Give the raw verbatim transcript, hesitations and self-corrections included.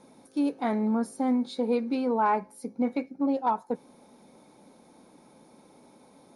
Levski and Mohsen Shehibi lagged significantly off the